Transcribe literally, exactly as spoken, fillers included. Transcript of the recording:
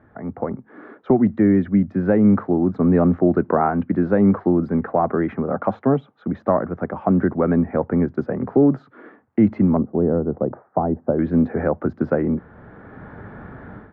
point. So what we do is we design clothes on the Unfolded brand. We design clothes in collaboration with our customers. So we started with like one hundred women helping us design clothes. eighteen months later, there's like five thousand who help us design